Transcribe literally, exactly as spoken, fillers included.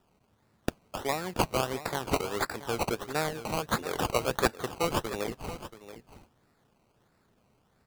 A large body council is composed of nine councillors elected proportionally.